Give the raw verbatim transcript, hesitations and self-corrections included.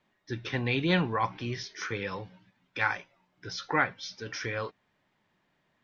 The Canadian Rockies Trail Guide describes the trail.